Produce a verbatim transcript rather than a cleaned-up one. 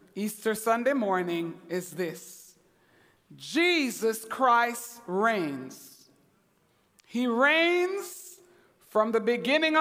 Easter Sunday morning is this: Jesus Christ reigns. He reigns from the beginning of